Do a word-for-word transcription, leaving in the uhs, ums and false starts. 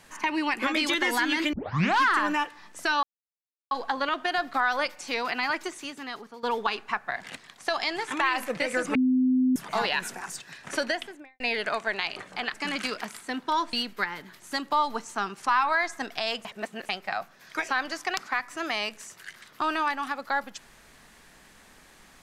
Last time we went heavy with the lemon. You can yeah. keep doing that. So oh, a little bit of garlic too, and I like to season it with a little white pepper. So in this bag, this is oh yeah. Faster. So this is marinated overnight, and I'm gonna do a simple bee bread, simple with some flour, some eggs, and panko. Great. So I'm just gonna crack some eggs. Oh no, I don't have a garbage.